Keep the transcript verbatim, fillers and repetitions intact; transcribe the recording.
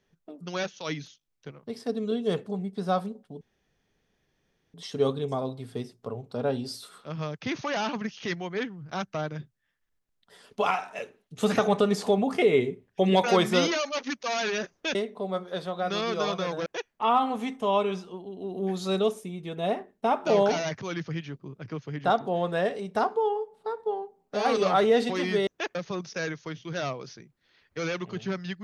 Não é só isso, entendeu? Tem que ser diminuído, é. Por mim, pisava em tudo. Destruiu o Grimar logo de vez e pronto, era isso. Uhum. Quem foi a árvore que queimou mesmo? Ah, tá, né? Pô, você tá contando isso como o quê? Como uma pra coisa... Pra mim é uma vitória. Como é jogada não, de não, ordem, não, né? Ah, uma vitória, o, o, o genocídio, né? Tá bom. Não, cara, aquilo ali foi ridículo. Aquilo foi ridículo. Tá bom, né? E tá bom, tá bom. Não, aí, não, aí a gente foi... vê... Falando sério, foi surreal, assim. Eu lembro que eu tive amigos